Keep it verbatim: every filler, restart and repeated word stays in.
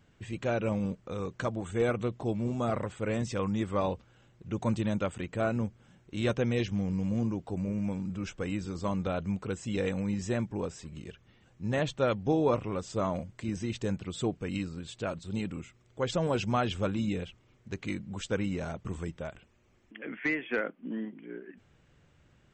ficaram uh, Cabo Verde como uma referência ao nível do continente africano e até mesmo no mundo como um dos países onde a democracia é um exemplo a seguir. Nesta boa relação que existe entre o seu país e os Estados Unidos, quais são as mais-valias de que gostaria de aproveitar? Veja,